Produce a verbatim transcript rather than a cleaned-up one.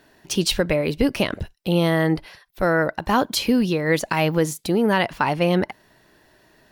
Teach for Berries Bootcamp. And for about two years, I was doing that at five a.m.